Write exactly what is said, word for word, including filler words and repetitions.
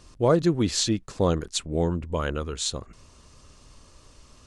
Why do we seek climates warmed by another sun?